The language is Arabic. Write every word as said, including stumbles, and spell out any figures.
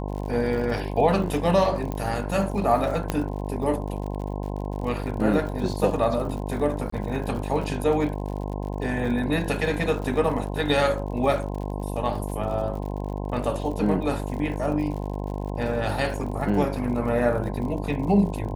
آه، حوار التجارة انت هتاخد على قد تجارتك، واخد امم بالك؟ انت تاخد على بالظبط. قد تجارتك، لكن انت ما بتحاولش تزود. آه، لان انت كده كده التجارة محتاجة وقت الصراحة. ف... فانت هتحط امم مبلغ كبير قوي، آه، هياخد معاك امم وقت من ما يعلى. لكن ممكن ممكن